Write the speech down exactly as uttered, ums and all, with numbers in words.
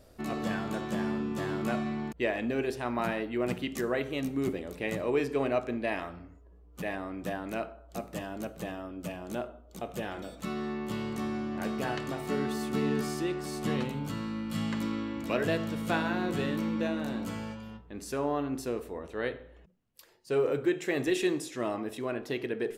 Up, down, up, down, down, up. Yeah, and notice how my, you want to keep your right hand moving, okay? Always going up and down. Down, down, up, up, down, up, down, down, up, up, down, up. I got my first real six string, buttered at the five and dime, and so on and so forth, right? So a good transition strum, if you want to take it a bit